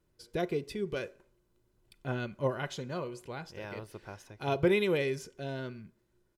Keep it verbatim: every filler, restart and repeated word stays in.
decade too, but um, or actually no, it was the last decade. Yeah, it was the past decade. Uh, but anyways, um,